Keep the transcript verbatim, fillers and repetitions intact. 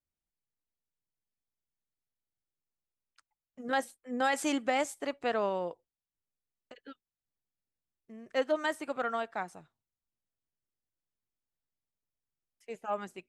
No es, no es silvestre, pero mm, es doméstico, pero no de casa. Sí, está doméstico.